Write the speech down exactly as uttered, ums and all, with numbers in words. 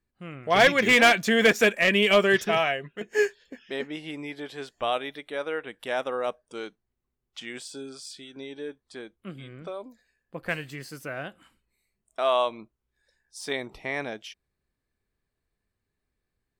Hmm. Why would he not do this at any other time? Maybe he needed his body together to gather up the juices he needed to mm-hmm. eat them. What kind of juice is that? Um, Santana.